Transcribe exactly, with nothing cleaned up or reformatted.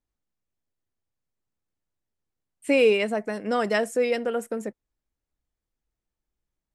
Sí, exacto. No, ya estoy viendo las consecuencias.